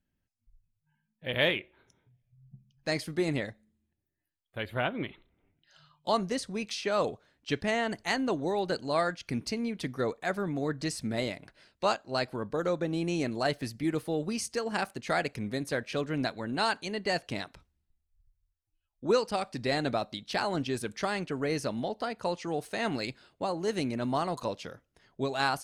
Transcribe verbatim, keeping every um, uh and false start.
Hey, hey. Thanks for being here. Thanks for having me. On this week's show, Japan and the world at large continue to grow ever more dismaying. But like Roberto Benigni in Life is Beautiful, we still have to try to convince our children that we're not in a death camp. We'll talk to Dan about the challenges of trying to raise a multicultural family while living in a monoculture. We'll ask,